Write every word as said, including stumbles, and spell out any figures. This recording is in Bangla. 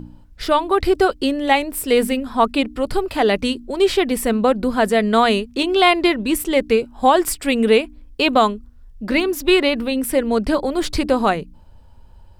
সংগঠিত ইনলাইন স্লেজিং হকির প্রথম খেলাটি উনিশে ডিসেম্বর দুহাজার নয়ে ইংল্যান্ডের বিসলেতে হল স্টিংরে এবং গ্রিমসবি রেডউইংসের মধ্যে অনুষ্ঠিত হয়।